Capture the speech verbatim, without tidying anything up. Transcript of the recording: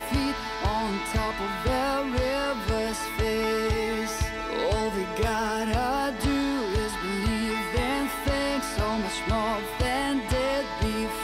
feet on top of the river's face. All we gotta do is believe in things so much more than did before.